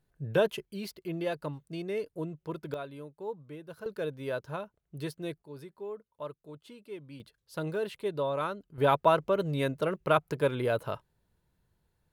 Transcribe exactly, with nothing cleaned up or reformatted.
Dutch east India company ने उन पुर्तगालियों को बेदखल कर दिया था जिसने कोझिकोड और कोच्चि के बीच संघर्ष के दौरान व्यापार पर नियंत्रण प्राप्त कर लिया था।